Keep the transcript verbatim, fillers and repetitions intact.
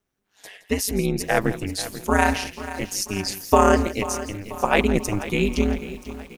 This means everything's fresh, it's fun, it's inviting, it's engaging.